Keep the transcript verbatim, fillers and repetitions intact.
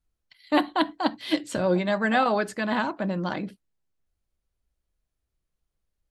So you never know what's going to happen in life.